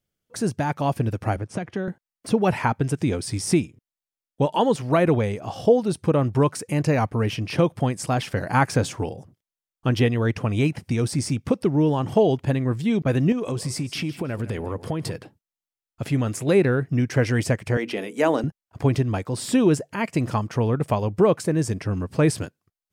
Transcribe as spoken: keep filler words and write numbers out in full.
is back off into the private sector, so what happens at the O C C? Well, almost right away, a hold is put on Brooks' anti-Operation Choke Point slash fair access rule. On January twenty-eighth, the O C C put the rule on hold pending review by the new O C C chief whenever they were appointed. A few months later, new Treasury Secretary Janet Yellen appointed Michael Hsu as acting comptroller to follow Brooks and his interim replacement.